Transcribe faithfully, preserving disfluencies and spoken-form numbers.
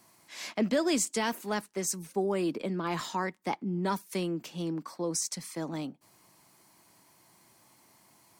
And Billy's death left this void in my heart that nothing came close to filling.